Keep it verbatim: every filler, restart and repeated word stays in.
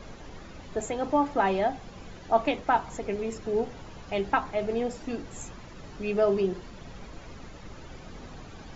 the Singapore Flyer, Orchid Park Secondary School, and Park Avenue Suites River Wing.